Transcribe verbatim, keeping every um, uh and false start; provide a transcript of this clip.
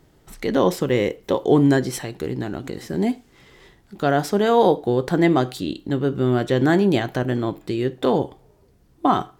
ですけど、それと同じサイクルになるわけですよね。だからそれをこう種まきの部分はじゃあ何に当たるのっていうと、まあ